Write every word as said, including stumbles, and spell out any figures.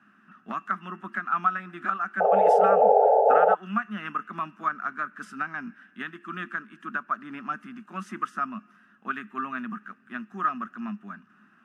Wakaf merupakan amalan yang digalakkan oleh Islam terhadap umatnya yang berkemampuan agar kesenangan yang dikurniakan itu dapat dinikmati, dikongsi bersama oleh golongan yang, berke, yang kurang berkemampuan.